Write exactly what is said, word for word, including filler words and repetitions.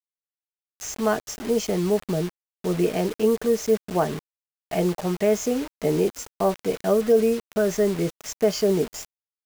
Smart Nation movement will be an inclusive one, encompassing the needs of the elderly person with special needs.